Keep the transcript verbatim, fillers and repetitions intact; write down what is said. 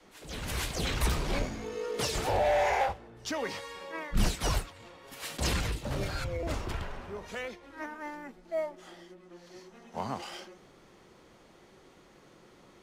Chewie! You okay? Wow.